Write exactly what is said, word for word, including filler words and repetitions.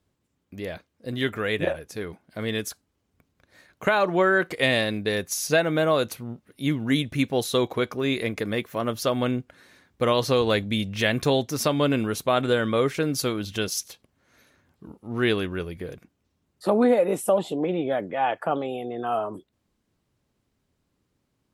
Yeah, and you're great yeah. at it too. I mean, it's crowd work and it's sentimental. It's you read people so quickly and can make fun of someone, but also like be gentle to someone and respond to their emotions. So it was just really, really good. So we had this social media guy come in and um,